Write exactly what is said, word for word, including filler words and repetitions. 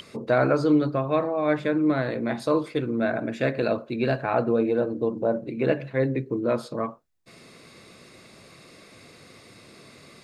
وبتاع لازم نطهرها عشان ما, ما يحصلش الم- مشاكل، أو تجيلك عدوى، يجيلك دور برد، يجيلك الحاجات دي كلها الصراحة.